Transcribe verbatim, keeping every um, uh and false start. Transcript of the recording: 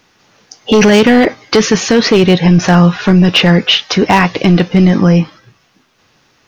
He later disassociated himself from the church to act independently.